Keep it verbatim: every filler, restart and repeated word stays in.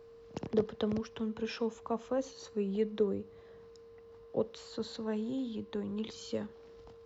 Да потому что он пришел в кафе со своей едой. От со своей едой нельзя.